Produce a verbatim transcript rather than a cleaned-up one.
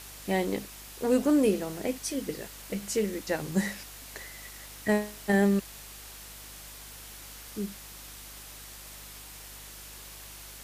Yani uygun değil ona. Etçil biri. Etçil bir canlı. Em,